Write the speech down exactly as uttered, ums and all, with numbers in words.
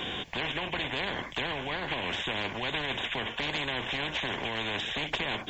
there's nobody there. They're a warehouse. Uh, whether it's for feeding our future or the C CAP